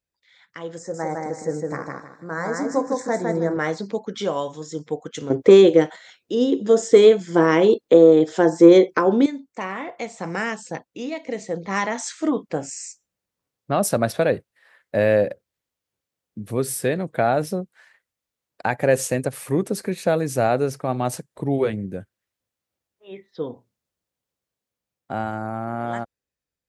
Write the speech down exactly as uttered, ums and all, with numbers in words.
Aí você vai acrescentar mais um pouco de farinha, mais um pouco de ovos e um pouco de manteiga, e você vai, eh, fazer aumentar essa massa e acrescentar as frutas. Nossa, mas espera aí. Eh, você, no caso, acrescenta frutas cristalizadas com a massa crua ainda. Isso. Ah,